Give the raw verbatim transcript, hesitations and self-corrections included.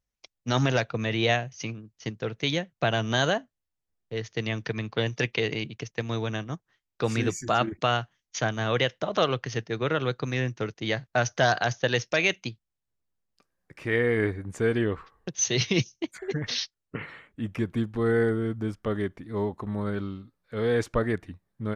No me la comería sin, sin tortilla, para nada, este, ni aunque me encuentre que, y que esté muy buena, ¿no? Sí, Comido sí, sí. papa, zanahoria, todo lo que se te ocurra lo he comido en tortilla, hasta, hasta el espagueti. ¿Qué? ¿En serio? Sí. ¿Y qué tipo de, de espagueti? O como del eh, espagueti. No